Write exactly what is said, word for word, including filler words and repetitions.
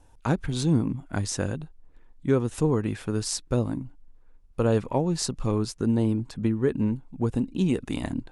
"I presume," I said, "you have authority for this spelling, but I have always supposed the name to be written with an E at the end."